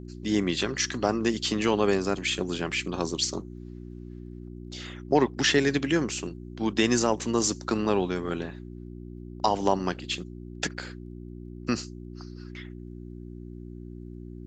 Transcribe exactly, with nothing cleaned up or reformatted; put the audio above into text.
diyemeyeceğim. Çünkü ben de ikinci ona benzer bir şey alacağım şimdi hazırsan. Moruk, bu şeyleri biliyor musun? Bu deniz altında zıpkınlar oluyor böyle. Avlanmak için. Tık.